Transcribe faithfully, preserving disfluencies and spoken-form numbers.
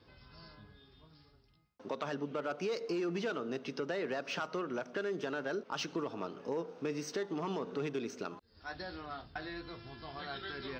গতকাল বুধবার রাতে এই অভিযানের নেতৃত্ব দেয় RAB সাতর lieutenant general Ashikur Rahman ও ম্যাজিস্ট্রেট মোহাম্মদ তহিদুল ইসলাম।